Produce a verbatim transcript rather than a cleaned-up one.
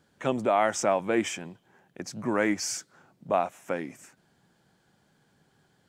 comes to our salvation, it's grace by faith.